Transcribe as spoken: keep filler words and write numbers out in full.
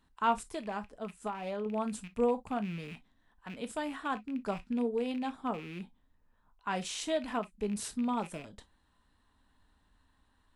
After that, a vial once broke on me, and if I hadn't gotten away in a hurry, I should have been smothered.